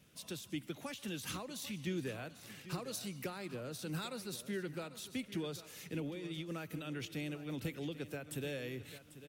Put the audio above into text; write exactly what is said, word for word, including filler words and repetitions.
to speak. The question is, how does he do that? How does he guide us? And how does the Spirit of God speak to us in a way that you and I can understand it? We're going to take a look at that today.